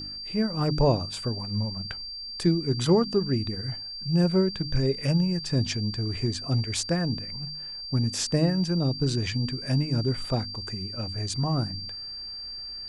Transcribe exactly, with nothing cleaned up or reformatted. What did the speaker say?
Here I pause for one moment to exhort the reader never to pay any attention to his understanding when it stands in opposition to any other faculty of his mind.